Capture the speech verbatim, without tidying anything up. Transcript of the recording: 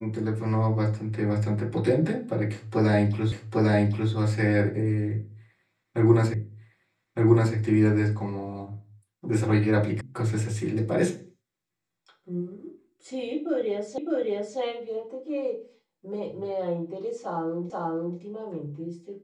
Un teléfono bastante, bastante potente para que pueda incluso, pueda incluso hacer eh, algunas, algunas actividades como desarrollar aplicaciones, cosas así, ¿le parece? Mm, sí, podría ser, podría ser. Fíjate que me, me ha interesado, interesado últimamente este